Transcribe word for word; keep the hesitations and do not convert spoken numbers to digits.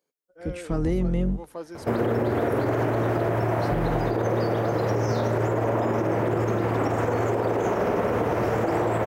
Que eu te falei eu vou, mesmo. Eu vou fazer esse